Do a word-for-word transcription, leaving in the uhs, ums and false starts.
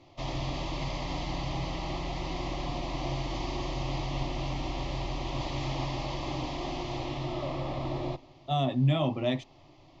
Uh, no, but actually